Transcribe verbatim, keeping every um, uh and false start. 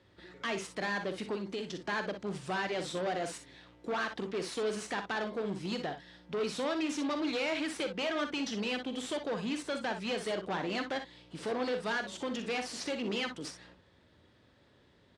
A estrada ficou interditada por várias horas. Quatro pessoas escaparam com vida. Dois homens e uma mulher receberam atendimento dos socorristas da Via zero quarenta e foram levados com diversos ferimentos.